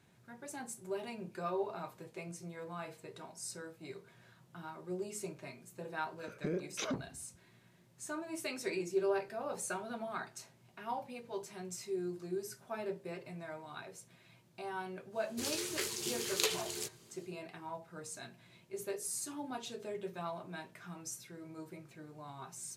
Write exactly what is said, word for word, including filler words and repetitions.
Represents letting go of the things in your life that don't serve you, uh, releasing things that have outlived their usefulness. Some of these things are easy to let go of, some of them aren't. Owl people tend to lose quite a bit in their lives, and what makes it difficult to be an owl person is that so much of their development comes through moving through loss.